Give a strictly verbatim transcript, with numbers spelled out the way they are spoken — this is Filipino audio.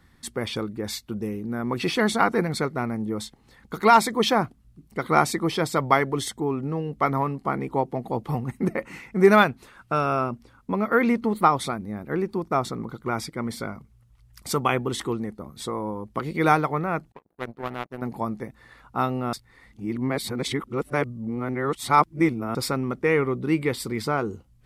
special guest today na mag-share sa atin ng salita ng Diyos. Kaklase ko siya. Kaklase ko siya sa Bible School nung panahon pa ni Kopong-Kopong. hindi, hindi naman. Uh, mga early two thousand, yan. Early two thousand, magkaklase kami sa sa Bible School nito. So, pakikilala ko na at kwentuhan natin ng konti. Ang Hilmes na Shiklateb nga sa San Mateo Rodriguez Rizal.